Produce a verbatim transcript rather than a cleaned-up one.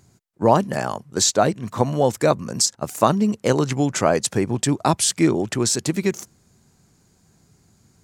Right now, the state and Commonwealth governments are funding eligible tradespeople to upskill to a certificate